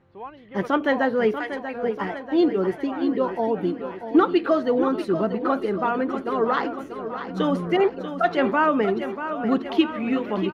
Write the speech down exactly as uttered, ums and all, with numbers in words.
And sometimes that's why people are indoor, they stay indoor all day. Not because they want to, but because the environment is not right. So staying in such environment would keep you from